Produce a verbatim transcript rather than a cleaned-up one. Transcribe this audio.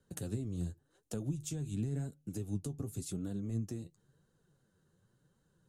Academia, Tawichi Aguilera debutó profesionalmente